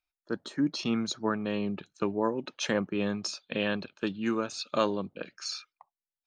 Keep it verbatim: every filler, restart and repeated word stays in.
The two teams were named the World Champions and the U S Olympics.